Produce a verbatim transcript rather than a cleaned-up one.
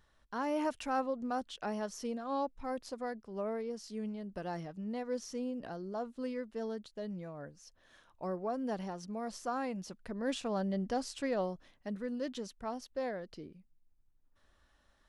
I have traveled much, I have seen all parts of our glorious Union, but I have never seen a lovelier village than yours, or one that has more signs of commercial and industrial and religious prosperity."